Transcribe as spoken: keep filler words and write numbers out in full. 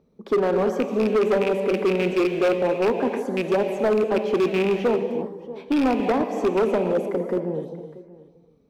Киноносик вывел за несколько недель до того, как съедят свою очередную жертву, иногда всего за несколько дней.